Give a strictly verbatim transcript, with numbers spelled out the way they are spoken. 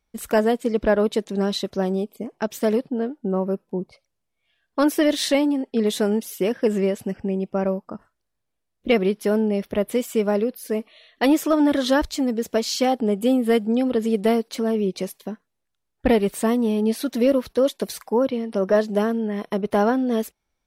Предсказатели пророчат в нашей планете абсолютно новый путь. Он совершенен и лишен всех известных ныне пороков. Приобретенные в процессе эволюции, они словно ржавчина беспощадно день за днем разъедают человечество. Прорицания несут веру в то, что вскоре долгожданная, обетованная